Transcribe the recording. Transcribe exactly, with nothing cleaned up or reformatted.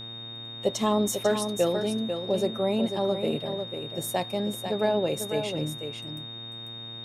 The town's the first town's building, first building was a grain was a elevator, grain elevator, the second, the, second the railway, the station. railway station.